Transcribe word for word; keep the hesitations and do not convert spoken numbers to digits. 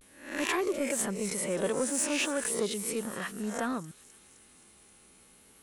I tried to think of something to say, but it was the social exigency that left me dumb.